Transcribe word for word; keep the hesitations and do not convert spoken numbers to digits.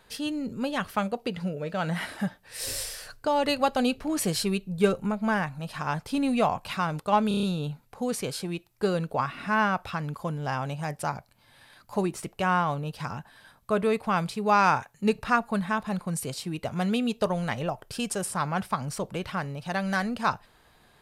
ที่ไม่อยากฟังก็ปิดหูไว้ก่อนนะก็เรียกว่าตอนนี้ผู้เสียชีวิตเยอะมากๆนะคะที่นิวยอร์กค่ะก็มีผู้เสียชีวิตเกินกว่า ห้าพัน คนแล้วนะคะจากโควิด สิบเก้า นะคะก็ด้วยความที่ว่านึกภาพคน ห้าพัน คนเสียชีวิตอ่ะมันไม่มีตรงไหนหรอกที่จะสามารถฝังศพได้ทันนะคะดังนั้นค่ะ